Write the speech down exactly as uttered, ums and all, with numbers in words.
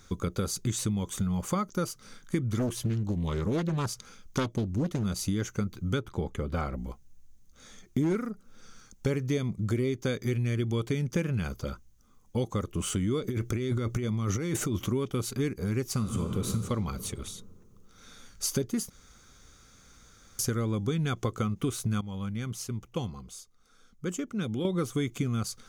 kad tas išsimokslinimo faktas, kaip drausmingumo įrodymas, tapo būtinas ieškant bet kokio darbo. Ir perdėm greitą ir neribotą internetą, o kartu su juo ir prieiga prie mažai filtruotos ir recenzuotos informacijos. Statistika yra labai nepakantus nemaloniems simptomams, bet šiaip neblogas vaikinas,